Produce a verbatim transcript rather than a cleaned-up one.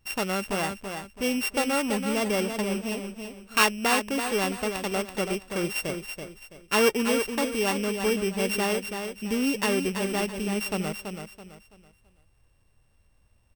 চনৰ পৰা প্ৰিন্সটনৰ মহিলা দলসমূহে সাতবাৰকৈ চূড়ান্ত খেলত প্ৰৱেশ কৰিছে আৰু ঊনৈছশ তিৰানব্বৈ দুহেজাৰ দুই আৰু দুহেজাৰ তিনি চনত